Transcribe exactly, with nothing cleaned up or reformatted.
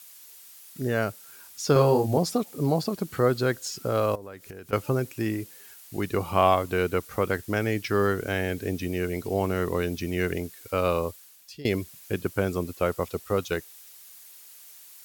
Yeah. So most of most of the projects, uh, like uh, definitely, we do have the the product manager and engineering owner or engineering uh, team. It depends on the type of the project.